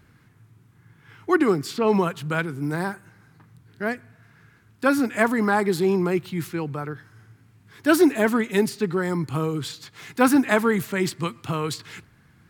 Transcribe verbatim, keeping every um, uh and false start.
We're doing so much better than that, right? Doesn't every magazine make you feel better? Doesn't every Instagram post, doesn't every Facebook post,